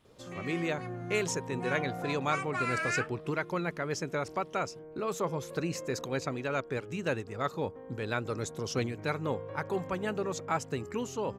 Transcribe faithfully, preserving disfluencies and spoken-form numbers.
Su familia, él se tenderá en el frío mármol de nuestra sepultura con la cabeza entre las patas, los ojos tristes con esa mirada perdida desde abajo, velando nuestro sueño eterno, acompañándonos hasta incluso